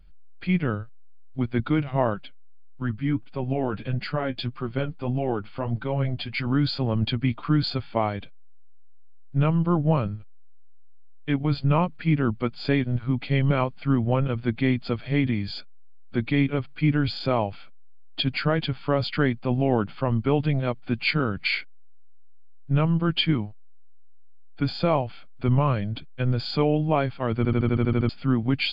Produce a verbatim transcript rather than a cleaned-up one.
Peter, with a good heart, rebuked the Lord and tried to prevent the Lord from going to Jerusalem to be crucified. Number one. It was not Peter but Satan who came out through one of the gates of Hades, the gate of Peter's self, to try to frustrate the Lord from building up the church. Number two. The self, the mind, and the soul life are the through which